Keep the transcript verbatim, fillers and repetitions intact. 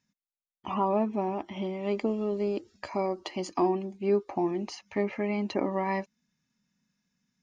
However, he regularly curbed his own viewpoints, preferring to arrive